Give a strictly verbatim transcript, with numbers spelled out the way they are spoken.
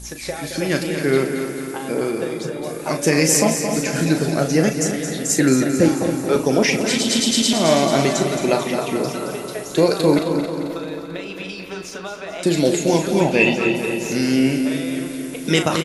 Je souligne un truc euh, intéressant que tu fais de façon indirecte, c'est le paiement. Euh, quand moi je suis un, un métier pour l'argent, tu vois. Toi, toi, oui. Tu sais, je m'en fous un peu en réalité. Mmh. Mais par